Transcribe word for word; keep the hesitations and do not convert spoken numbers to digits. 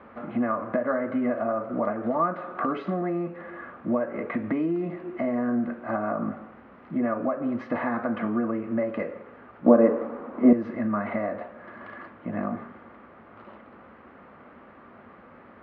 you know, a better idea of what I want personally, what it could be, and, um, you know, what needs to happen to really make it what it is in my head, you know.